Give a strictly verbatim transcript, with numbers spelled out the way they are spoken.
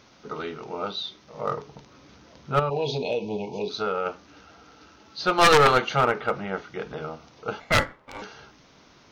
I believe it was. Or no, it wasn't Edmund. It was uh, some other electronic company. I forget now.